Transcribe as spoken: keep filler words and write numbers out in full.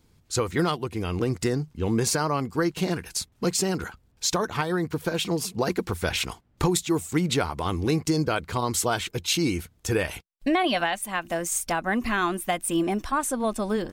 So if you're not looking on LinkedIn, you'll miss out on great candidates like Sandra. Start hiring professionals like a professional. Post your free job on linkedin dot com slash achieve today. Many of us have those stubborn pounds that seem impossible to lose.